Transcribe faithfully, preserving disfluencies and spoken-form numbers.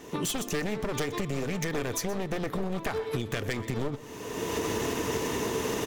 sostiene i progetti di rigenerazione delle comunità, interventi non